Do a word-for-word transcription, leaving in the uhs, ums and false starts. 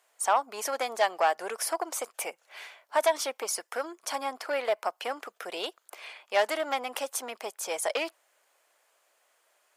미소된장과 누룩소금 세트, 화장실 필수품 천연 토일렛 퍼퓸 푸풀이, 여드름에는 캐치미 패치에서 일